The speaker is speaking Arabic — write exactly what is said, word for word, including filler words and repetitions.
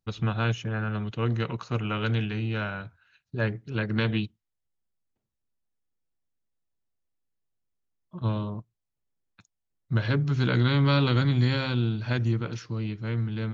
ما اسمعهاش يعني، أنا متوجه أكثر للأغاني اللي هي الأج- الأجنبي. آه. بحب في الأجنبي بقى الأغاني اللي هي الهادية بقى شوية، فاهم؟ اللي هي